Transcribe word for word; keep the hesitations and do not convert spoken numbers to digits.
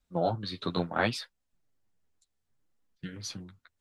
normas e tudo mais. Sim, sim.